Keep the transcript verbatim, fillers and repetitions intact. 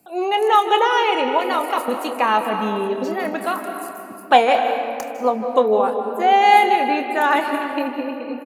งั้นน้องก็ได้ดิเพราะว่าน้องกลับพฤศจิกาพอดีเพราะฉะนั้นมันก็เป๊ะลงตัวเจ๊หนูดีใจ